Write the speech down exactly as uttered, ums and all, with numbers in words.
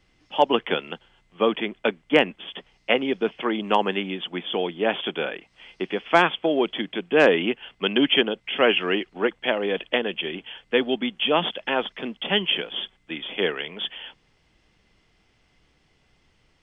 Republican voting against any of the three nominees we saw yesterday. If you fast forward to today, Mnuchin at Treasury, Rick Perry at Energy, they will be just as contentious, these hearings,